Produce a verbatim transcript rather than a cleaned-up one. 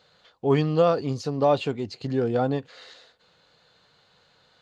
Oyunda insanı daha çok etkiliyor. Yani